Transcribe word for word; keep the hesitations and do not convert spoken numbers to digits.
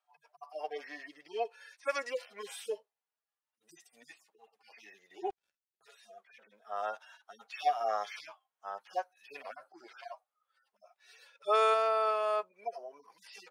par rapport avec les jeux vidéo. Ça veut dire que le son destiné pour les jeux vidéo, c'est un, un, un chat, un chat général pour le chat. Voilà. Euh, bon, ici,